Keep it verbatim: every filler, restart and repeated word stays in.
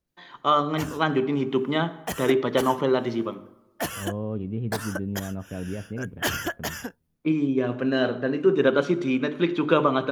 Eee, ngen lanjutin hidupnya dari baca novel tadi sih, Bang. Oh, jadi hidup di dunia novel dia sendiri berarti, gitu, Bang? Iya, bener, dan itu diadaptasi di Netflix juga, Bang, ada.